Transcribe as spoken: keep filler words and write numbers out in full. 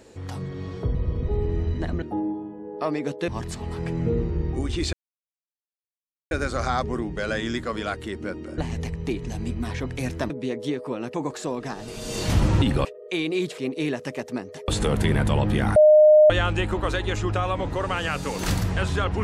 Nem, amíg a több harcolnak. Úgy hiszed, ez a háború beleillik a világképedbe? Lehetek tétlen, míg mások értem, többiek gyilkolnak, fogok szolgálni. Igaz. Én így én életeket mentek. Az történet alapján. Ajándékok az Egyesült Államok kormányától. Ezzel